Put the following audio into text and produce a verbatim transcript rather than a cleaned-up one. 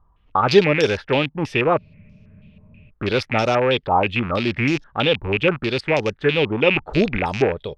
આજે મને રેસ્ટોરન્ટની સેવા પીરસનારાઓએ કાળજી ન લીધી અને ભોજન પીરસવા વચ્ચેનો વિલંબ ખૂબ લાંબો હતો.